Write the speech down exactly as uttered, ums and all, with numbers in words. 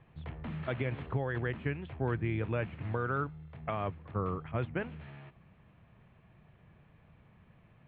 against Corey Richins for the alleged murder of her husband.